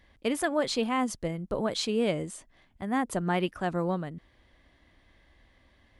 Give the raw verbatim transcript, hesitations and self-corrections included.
It isn't what she has been, but what she is, and that's a mighty clever woman.